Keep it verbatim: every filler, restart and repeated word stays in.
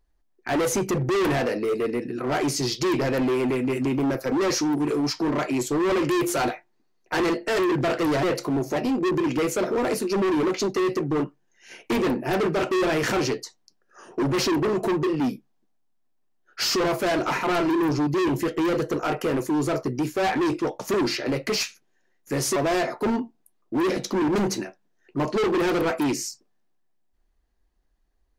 على سي تبين هذا الرئيس الجديد هذا اللي اللي ما فهمناش وشكون رئيس، هو القايد صالح. انا الان البرقيه عطيتكم وفادين نقول بلي القايد صالح هو رئيس الجمهوريه، ماكش انت تبون. اذا هذه البرقيه راهي خرجت، وباش نقول لكم باللي الشرفاء الاحرار اللي موجودين في قياده الاركان وفي وزاره الدفاع ما يتوقفوش على كشف فضائحكم وريحتكم المنتنه. مطلوب من هذا الرئيس